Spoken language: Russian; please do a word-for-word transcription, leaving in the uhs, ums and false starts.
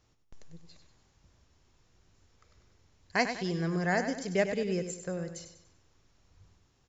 Афина, мы рады тебя приветствовать.